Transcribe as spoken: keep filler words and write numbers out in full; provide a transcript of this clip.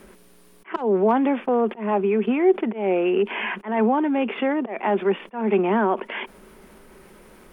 How wonderful to have you here today. And I want to make sure that as we're starting out,